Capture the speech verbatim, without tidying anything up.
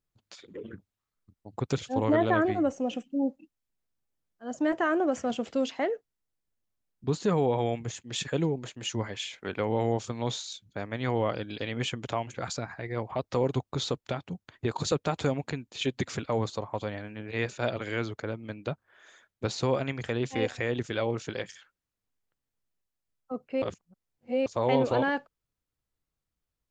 من كتر انا الفراغ اللي سمعت انا عنه فيه. بس ما شفتوش. انا سمعت عنه بس ما شفتوش. حلو. بصي، هو هو مش مش حلو ومش مش وحش، اللي هو هو في النص، فاهماني؟ هو الانيميشن بتاعه مش احسن حاجه، وحتى برضه القصه بتاعته، هي القصه بتاعته هي ممكن تشدك في الاول صراحه، يعني ان هي فيها الغاز وكلام من ده. بس هو انمي خيالي في ايوه. خيالي في الاول في الاخر. اوكي. ف- هي فهو حلو. فهو انا